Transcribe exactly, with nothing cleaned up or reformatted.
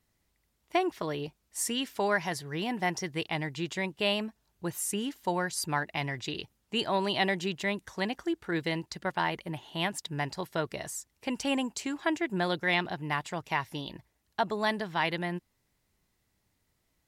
Thankfully, C four has reinvented the energy drink game with C four Smart Energy, the only energy drink clinically proven to provide enhanced mental focus, containing two hundred milligrams of natural caffeine, a blend of vitamins,